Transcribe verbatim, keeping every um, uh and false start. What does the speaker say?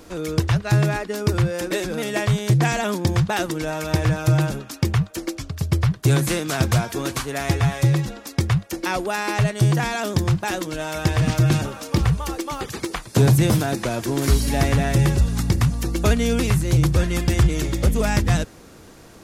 èmi lẹni tọ́lọ́hún bá fún lọ́wọ́lọ́wọ́ tí ó sì máa gbà fún títí láéláé. àwa lẹni tọ́lọ́hún bá fún lọ́wọ́lọ́wọ́ tí ó sì máa gbà fún títí láéláé. ó ní reason ó ní meaning ó tún wá dà.